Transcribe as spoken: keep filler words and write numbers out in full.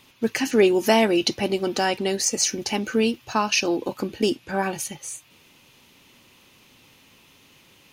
Recovery will vary depending on diagnosis from temporary, partial or complete paralysis.